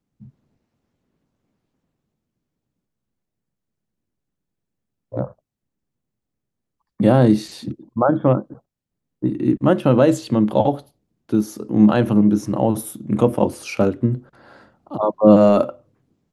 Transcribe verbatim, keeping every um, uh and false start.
Ja, ja ich manchmal, ich- manchmal weiß ich, man braucht das, um einfach ein bisschen aus, den Kopf auszuschalten. Aber